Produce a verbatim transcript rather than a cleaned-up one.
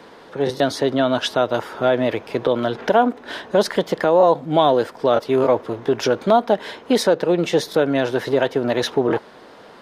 Президент Соединенных Штатов Америки Дональд Трамп раскритиковал малый вклад Европы в бюджет НАТО и сотрудничество между Федеративной Республикой